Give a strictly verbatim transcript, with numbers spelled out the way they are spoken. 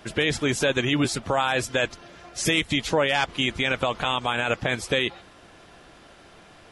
basically said that he was surprised that safety Troy Apke at the N F L Combine out of Penn State